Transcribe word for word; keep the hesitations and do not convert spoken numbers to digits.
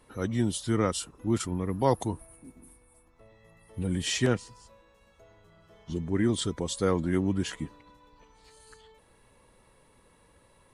одиннадцатый раз вышел на рыбалку, на леща, забурился, поставил две удочки.